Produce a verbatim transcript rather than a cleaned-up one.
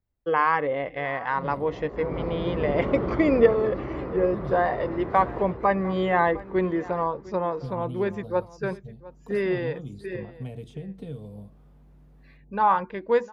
parlare, eh, ha la voce femminile e quindi eh, cioè, gli fa compagnia e quindi sono, sono- sono due Tonino, situazioni. questo, questo non l'ho Sì, mai visto, sì. ma, ma è recente o... No, anche questo